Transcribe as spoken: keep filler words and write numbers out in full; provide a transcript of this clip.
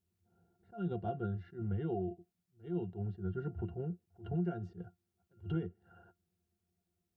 上一个版本是没有没有东西的，就是普通普通战旗。不对，